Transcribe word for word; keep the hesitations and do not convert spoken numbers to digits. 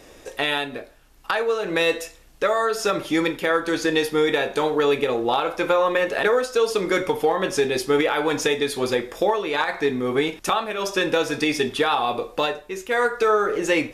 And I will admit, there are some human characters in this movie that don't really get a lot of development, and there were still some good performances in this movie. I wouldn't say this was a poorly acted movie. Tom Hiddleston does a decent job, but his character is a